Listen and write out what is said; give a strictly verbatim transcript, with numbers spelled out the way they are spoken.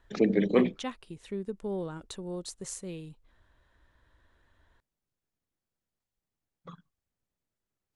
बिल्कुल, बिल्कुल। Jackie threw the ball out towards the sea.